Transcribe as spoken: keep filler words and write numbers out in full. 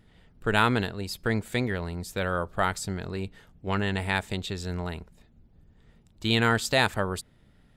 predominantly spring fingerlings that are approximately one and a half inches in length. D N R staff are